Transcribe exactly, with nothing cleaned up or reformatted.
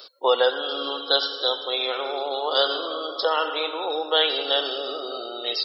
ولن تستطيعوا أن تعدلوا بين النساء